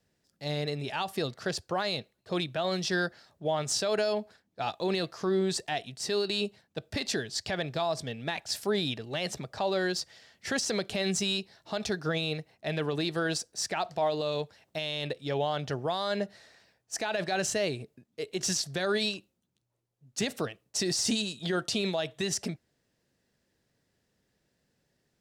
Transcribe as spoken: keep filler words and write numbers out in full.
And in the outfield, Chris Bryant, Cody Bellinger, Juan Soto, uh, O'Neal Cruz at utility. The pitchers, Kevin Gausman, Max Fried, Lance McCullers, Tristan McKenzie, Hunter Green, and the relievers, Scott Barlow and Yohan Duran. Scott, I've got to say, it's just very different to see your team like this. Comp-